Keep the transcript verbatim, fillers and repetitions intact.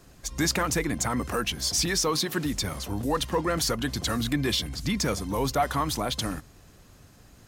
Discount taken in time of purchase. See associate for details. Rewards program subject to terms and conditions. Details at lowes dot com slash term.